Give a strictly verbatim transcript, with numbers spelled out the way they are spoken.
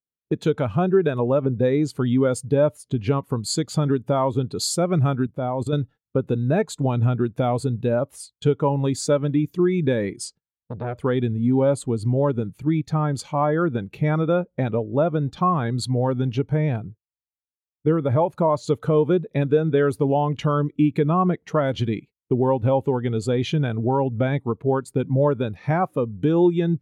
It took one hundred eleven days for U S deaths to jump from six hundred thousand to seven hundred thousand, but the next one hundred thousand deaths took only seventy-three days. The death rate in the U S was more than three times higher than Canada and eleven times more than Japan. There are the health costs of COVID, and then there's the long-term economic tragedy. The World Health Organization and World Bank reports that more than half a billion